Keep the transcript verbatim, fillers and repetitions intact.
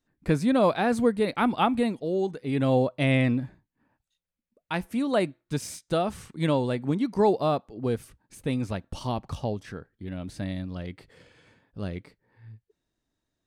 Because, you know, as we're getting, I'm I'm getting old, you know, and I feel like the stuff, you know, like when you grow up with things like pop culture, you know what I'm saying? Like, like